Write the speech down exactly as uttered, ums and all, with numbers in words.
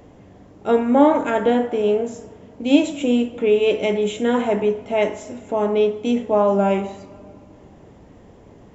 among other things these tree create additional habitats for native wildlife